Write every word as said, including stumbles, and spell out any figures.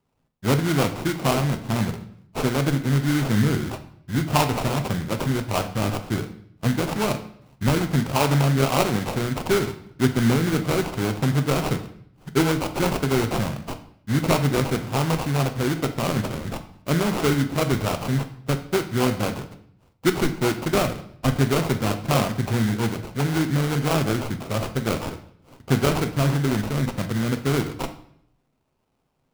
Revenue of two primary components. Celebrity interviews and news. You call the shots and let me apply shots too. And guess what? Now you can call them on your auto insurance too, with the million approach tool from Progressive. It was just the way it sounds. You tell Progressive how much you want to pay for car insurance, and they'll show you coverage options that fit your budget. Get your quote today on Progressive dot com to join the over twenty-eight million drivers who trust Progressive. Progressive Casualty Insurance Company and affiliates.